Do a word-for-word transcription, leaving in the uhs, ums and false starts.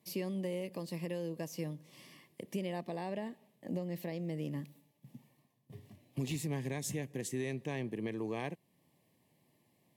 de consejero de Educación. Tiene la palabra don Efraín Medina. Muchísimas gracias, presidenta. En primer lugar,